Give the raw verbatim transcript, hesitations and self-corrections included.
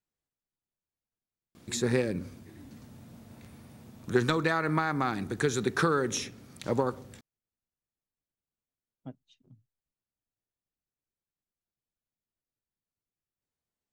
weeks ahead. There's no doubt in my mind, because of the courage of our